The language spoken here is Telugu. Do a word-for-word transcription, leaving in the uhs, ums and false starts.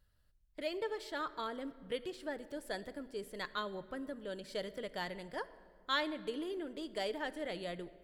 రెండవ షా ఆలం బ్రిటిష్ వారితో సంతకం చేసిన ఆ ఒప్పందంలోని షరతుల కారణంగా ఆయన ఢిల్లీ నుండి గైర్హాజరు అయ్యాడు.